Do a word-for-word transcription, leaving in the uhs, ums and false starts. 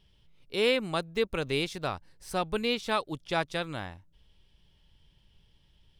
एह् मध्य प्रदेश दा सभनें शा उच्चा झरना ऐ।